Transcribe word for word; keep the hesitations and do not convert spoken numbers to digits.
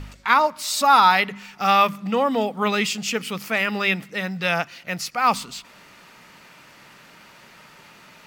outside of normal relationships with family and and, uh, and spouses.